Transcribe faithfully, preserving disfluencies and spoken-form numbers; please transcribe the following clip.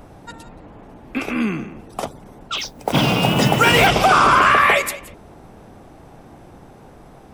Ready to fight!